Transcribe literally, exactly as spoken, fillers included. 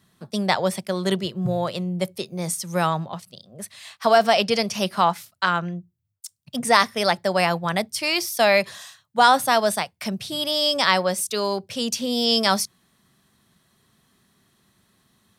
something that was like a little bit more in the fitness realm of things. However, it didn't take off um, exactly like the way I wanted to. So whilst I was like competing, I was still PTing, I was